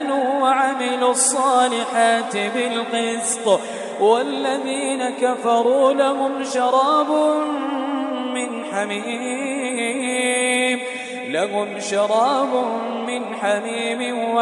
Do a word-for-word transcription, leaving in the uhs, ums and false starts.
وعملوا الصالحات بالقسط والذين كفروا لهم شراب من حميم لهم شراب من حميم